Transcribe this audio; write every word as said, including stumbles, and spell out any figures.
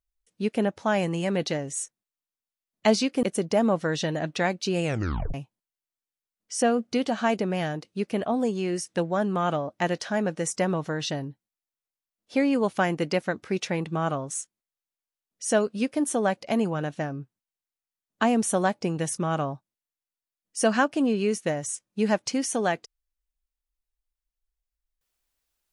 you can apply in the images. As you can, it's a demo version of DragGAI. So, due to high demand, you can only use the one model at a time of this demo version. Here you will find the different pre-trained models. So, you can select any one of them. I am selecting this model. So how can you use this? You have to select